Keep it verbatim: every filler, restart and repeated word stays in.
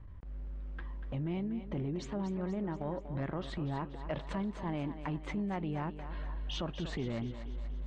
Hemen, telebista baino lehenago, Berroziak, ertzaintzaren aitzindariak, sortu ziren.